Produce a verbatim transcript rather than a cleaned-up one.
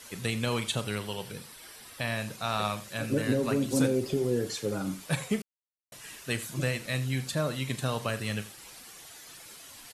they know each other a little bit, and um, and they're no, like you said, two lyrics for them. they they and you tell you can tell by the end of